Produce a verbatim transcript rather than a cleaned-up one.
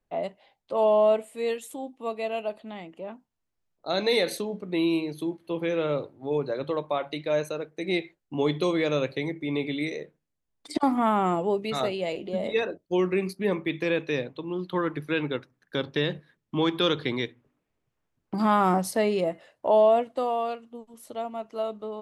है। तो और फिर सूप वगैरह रखना है क्या? आ, नहीं यार, सूप नहीं, सूप तो फिर आ, वो हो जाएगा थोड़ा पार्टी का। ऐसा रखते कि मोहितो वगैरह रखेंगे पीने के लिए। अच्छा, हाँ वो भी हाँ, सही आइडिया है। क्योंकि यार कोल्ड ड्रिंक्स भी हम पीते रहते हैं, तो मतलब थोड़ा डिफरेंट कर, करते हैं। मोहितो रखेंगे। हाँ सही है। और तो और दूसरा मतलब